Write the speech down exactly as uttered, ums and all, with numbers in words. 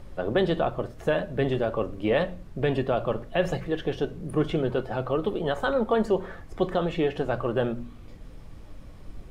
Tak, będzie to akord C, będzie to akord G, będzie to akord F. Za chwileczkę jeszcze wrócimy do tych akordów i na samym końcu spotkamy się jeszcze z akordem